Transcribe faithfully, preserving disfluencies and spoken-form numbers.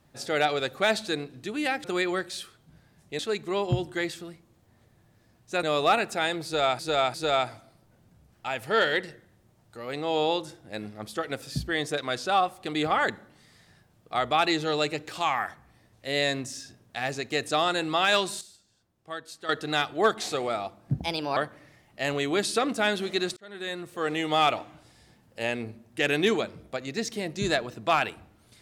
I start out with a question. Do we act the way it works? Actually grow old gracefully? So, you know, a lot of times uh, uh, uh, I've heard growing old, and I'm starting to experience that myself, can be hard. Our bodies are like a car, and as it gets on in miles, parts start to not work so well anymore, and we wish sometimes we could just turn it in for a new model and get a new one, but you just can't do that with the body.